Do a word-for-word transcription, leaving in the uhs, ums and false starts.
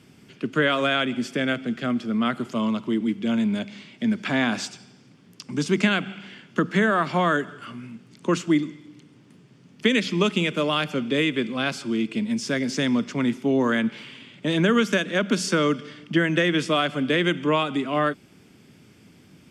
To pray out loud, you can stand up and come to the microphone like we, we've done in the in the past. But as we kind of prepare our heart, um, of course, we finished looking at the life of David last week in, in Second Samuel twenty-four, and, and there was that episode during David's life when David brought the ark